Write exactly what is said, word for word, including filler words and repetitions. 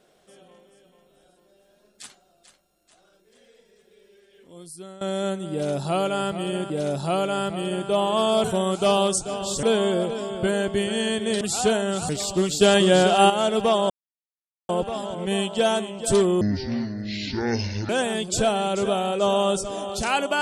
حسین یه حرمی یه حرمی دار خداست شله ببینیم شخش گوشه ارباب میگن تو شهر کربلاست.